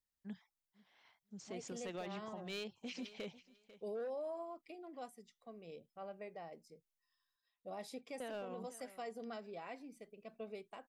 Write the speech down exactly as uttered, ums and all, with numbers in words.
Não sei Ai, se que você gosta de legal. comer. Ou quem não gosta de comer? Fala a verdade. Eu acho que assim, quando Então, você faz uma viagem, você tem que aproveitar